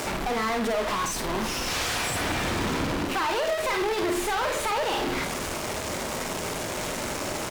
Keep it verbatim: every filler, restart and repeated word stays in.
And I'm Joe Constable. Friday Assembly was so exciting.